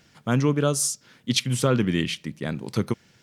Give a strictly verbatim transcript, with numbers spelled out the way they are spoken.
Bence o biraz içgüdüsel de bir değişiklik. Yani o takım